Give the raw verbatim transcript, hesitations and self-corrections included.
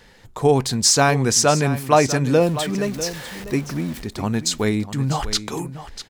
Caught and sang the sun in flight and learned too late. They grieved it on its way. Do not go